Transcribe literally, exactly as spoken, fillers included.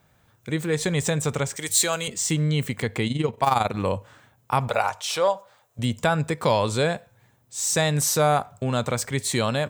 Riflessioni senza trascrizioni significa che io parlo a braccio di tante cose senza una trascrizione,